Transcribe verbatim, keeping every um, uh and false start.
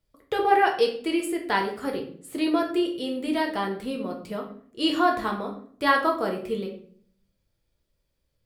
October ଏକତିରିଶ ତାରିଖରେ ଶ୍ରୀମତୀ ଇନ୍ଦିରା ଗାନ୍ଧୀ ମଧ୍ୟ ଇହଧାମ ତ୍ୟାଗ କରିଥିଲେ ।